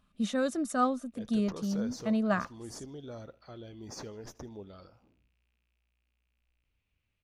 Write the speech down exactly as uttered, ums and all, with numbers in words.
He shows himself at the este guillotine and he laughs. Es muy similar a la emisión estimulada.